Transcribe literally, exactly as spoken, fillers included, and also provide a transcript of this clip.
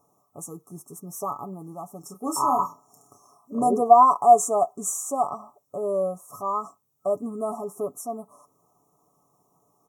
altså ikke giftes med zaren, men i hvert fald til Rusland. Oh. Men oh. det var altså især øh, fra atten halvfemserne,